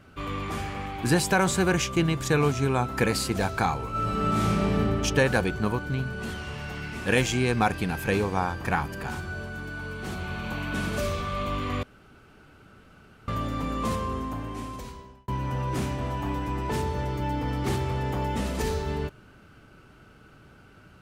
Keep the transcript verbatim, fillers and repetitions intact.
Ze staroseverštiny přeložila Cressida Kaul. Čte David Novotný, režie Martina Frejová, Krátká.